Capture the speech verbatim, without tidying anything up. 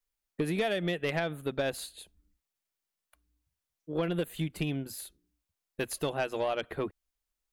Because you got to admit, they have the best... One of the few teams that still has a lot of cohesion